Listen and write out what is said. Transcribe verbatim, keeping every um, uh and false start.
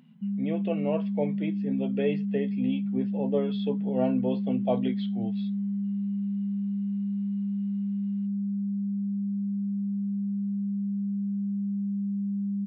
Newton North competes in the Bay State League with other sub-run Boston public schools.